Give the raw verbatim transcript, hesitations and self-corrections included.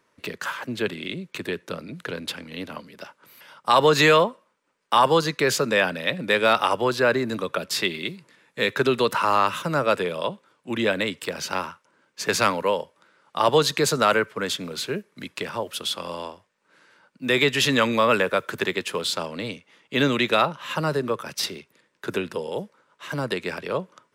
이렇게 간절히 기도했던 그런 장면이 나옵니다. 아버지여, 아버지께서 내 안에, 내가 아버지 안에 있는 것 같이 그들도 다 하나가 되어 우리 안에 있게 하사 세상으로 아버지께서 나를 보내신 것을 믿게 하옵소서. 내게 주신 영광을 내가 그들에게 주었사오니 이는 우리가 하나 된 것 같이 그들도 하나 되게 하려